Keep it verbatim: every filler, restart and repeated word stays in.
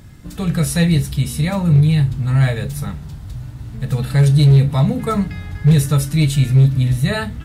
Только советские сериалы мне нравятся. Это вот «Хождение по мукам», «Место встречи изменить нельзя»,